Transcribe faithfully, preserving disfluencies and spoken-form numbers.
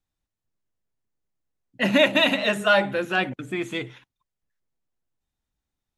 Exacto, exacto, sí, sí.